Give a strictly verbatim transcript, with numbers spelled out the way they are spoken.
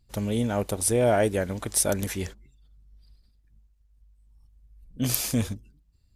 تمرين او تغذية عادي يعني، ممكن تسألني فيها.